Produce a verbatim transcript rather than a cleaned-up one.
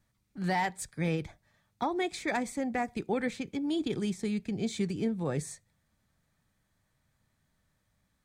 That's great. I'll make sure I send back the order sheet immediately so you can issue the invoice.